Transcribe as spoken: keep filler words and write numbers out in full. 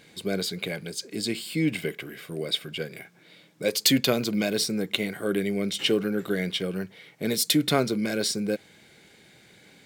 medicine cabinets is a huge victory for West Virginia. That's two tons of medicine that can't hurt anyone's children or grandchildren, and it's two tons of medicine that